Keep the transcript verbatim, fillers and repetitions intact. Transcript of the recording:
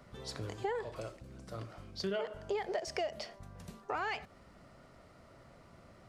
Just gonna yeah. pop out. Done. See that? Yeah, yeah, that's good. Right.